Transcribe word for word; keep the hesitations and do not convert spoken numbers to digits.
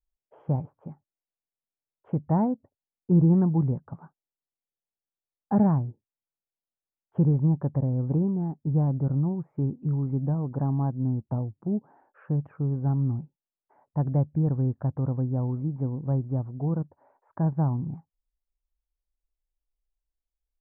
Счастье. Читает Ирина Булекова. Рай. Через некоторое время я обернулся и увидал громадную толпу, шедшую за мной. Тогда первый, которого я увидел, войдя в город, сказал мне: